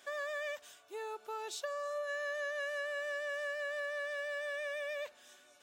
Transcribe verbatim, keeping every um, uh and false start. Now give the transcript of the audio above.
you push away.